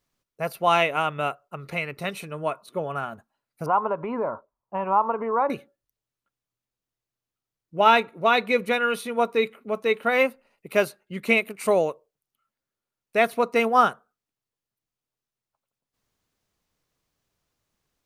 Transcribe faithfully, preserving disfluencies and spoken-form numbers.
That's why I'm uh, I'm paying attention to what's going on, because I'm going to be there and I'm going to be ready. Why why give generously what they what they crave? Because you can't control it. That's what they want.